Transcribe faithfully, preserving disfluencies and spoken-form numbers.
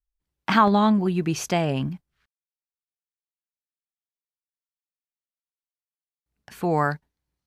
How long will you be staying? four.